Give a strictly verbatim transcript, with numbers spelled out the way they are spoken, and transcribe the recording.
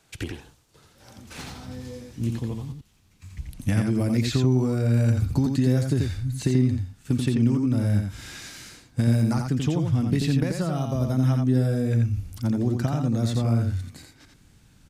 Spiegel. Mikro noch. Ja, wir waren nicht so äh, gut die ersten zehn, fünfzehn Minuten. Äh, äh, nach dem Tor ein bisschen besser, aber dann haben wir äh, eine rote Karte und das war